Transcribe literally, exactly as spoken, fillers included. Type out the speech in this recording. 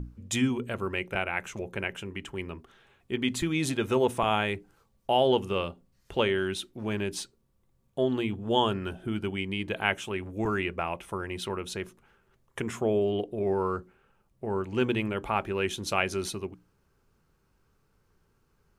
do ever make that actual connection between them. It'd be too easy to vilify all of the players when it's only one who that we need to actually worry about for any sort of safe control or or limiting their population sizes so that we